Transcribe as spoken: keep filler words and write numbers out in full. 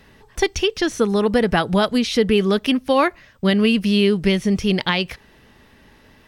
to teach us a little bit about what we should be looking for when we view Byzantine icons.